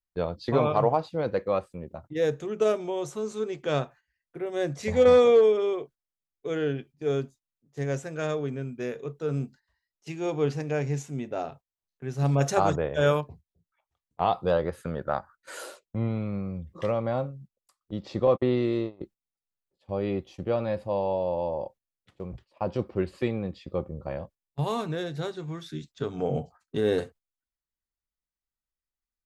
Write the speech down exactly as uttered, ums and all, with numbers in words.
죠 지금 바로 아, 하시면 될 것 같습니다. 예, 둘 다 뭐 선수니까 그러면 직업을 저 제가 생각하고 있는데 어떤 직업을 생각했습니다. 그래서 한번 아, 네. 맞춰보실까요? 아, 네, 알겠습니다. 음, 그러면 이 직업이 저희 주변에서 좀 자주 볼 수 있는 직업인가요? 아, 네, 자주 볼 수 있죠. 뭐, 예,